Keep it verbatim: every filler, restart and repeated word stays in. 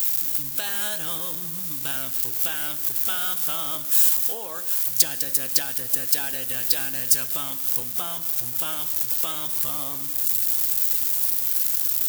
ba-dum, bam, bam, bam, bam, or da da da da da da da da da da da da bum, bum, bum, bum, bum, bum.